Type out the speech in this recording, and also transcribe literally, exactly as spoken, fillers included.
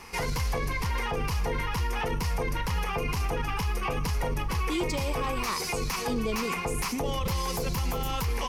D J Hi-Hat in the mix. Moroz